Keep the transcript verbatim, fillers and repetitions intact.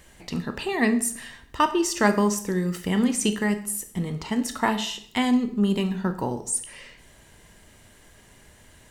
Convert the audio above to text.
Her parents, Poppy struggles through family secrets, an intense crush, and meeting her goals.